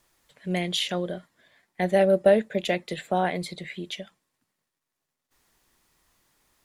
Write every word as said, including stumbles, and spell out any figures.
the man's shoulder, and they were both projected far into the future.